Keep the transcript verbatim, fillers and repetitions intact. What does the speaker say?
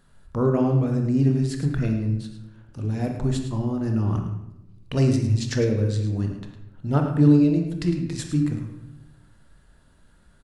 Spurred on by the need of his companions, the lad pushed on and on, blazing his trail as he went, not feeling any fatigue to speak of.